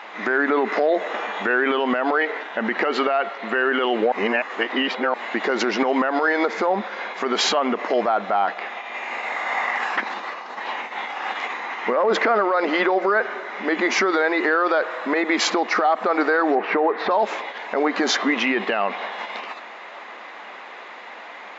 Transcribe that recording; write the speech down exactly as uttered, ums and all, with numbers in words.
Very little pull, very little memory, and because of that, very little warning. The Eastern, because there's no memory in the film for the sun to pull that back. We always kind of run heat over it, making sure that any air that may be still trapped under there will show itself, and we can squeegee it down.